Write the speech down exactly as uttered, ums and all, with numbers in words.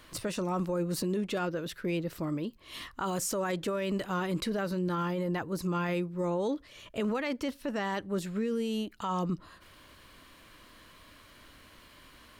Special Envoy was a new job that was created for me. Uh, so I joined uh, in two thousand nine, and that was my role. And what I did for that was really... Um,